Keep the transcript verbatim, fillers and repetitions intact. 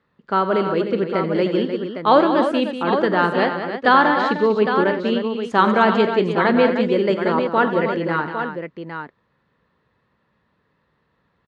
காவலில் வைத்துவிட்ட நிலையில் அவுரங்கசீப் அடுத்ததாக தாரா ஷிகோவை துரத்தி சாம்ராஜ்யத்தின் வடமேற்கு எல்லைக்கு அப்பால் விரட்டினார்.